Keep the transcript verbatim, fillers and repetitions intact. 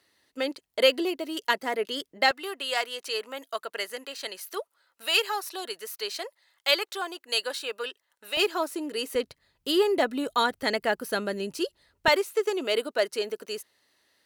development regulatory authority డబ్ల్యూడీఆర్ఏ chairman ఒక presentation ఇస్తూ, వేర్హౌస్లో registration, electronic negotiable warehousing reset ఈఎన్డబ్ల్యూఆర్ తనఖాకు సంబంధించి పరిస్థితిని మెరుగు పరిచేందుకు తీసుకున్న